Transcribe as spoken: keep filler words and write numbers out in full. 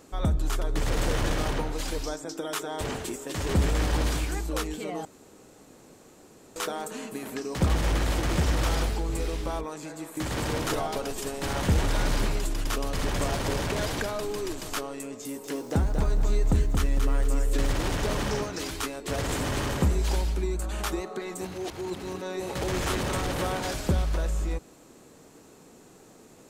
Fala, tu sabe, se eu terminar bom, você vai se atrasar. Isso é teu sorriso. Tá, me virou campo, com dinheiro pra longe, difícil voltar. Apareceu em arrumar, pronto pra qualquer caô. Sonho de toda bandida, tem mais de cem muito amor, nem tenta se complica. Depende do mundo, né? Hoje nós vai arrastar pra cima.